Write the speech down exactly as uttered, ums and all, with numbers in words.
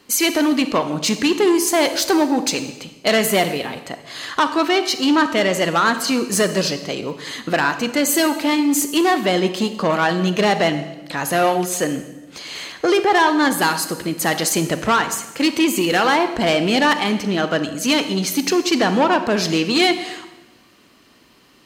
Svijeta nudi pomoć i pitaju se što mogu učiniti. Rezervirajte. Ako već imate rezervaciju, zadržite ju. Vratite se u Keynes i na veliki koralni greben, kazao je Olsen. Liberalna zastupnica Jacinta Price kritizirala je premijera Anthony Albanesija ističući da mora pažljivije